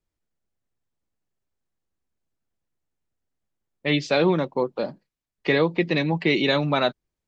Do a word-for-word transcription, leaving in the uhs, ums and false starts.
Ey, ¿sabes una cosa? Creo que tenemos que ir a un maratón